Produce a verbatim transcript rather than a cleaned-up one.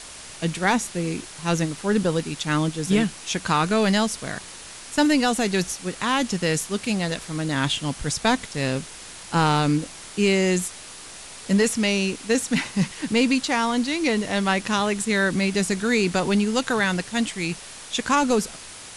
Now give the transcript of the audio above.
address the housing affordability challenges yeah. in Chicago and elsewhere. Something else I just would add to this, looking at it from a national perspective, um, is, and this may this may be challenging, and, and my colleagues here may disagree, but when you look around the country, Chicago's